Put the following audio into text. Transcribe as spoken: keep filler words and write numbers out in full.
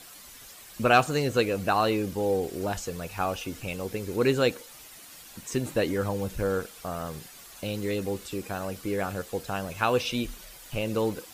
but I also think it's like a valuable lesson, like how she's handled things. What is like, since that you're home with her, um, and you're able to kind of like be around her full time, like how has she handled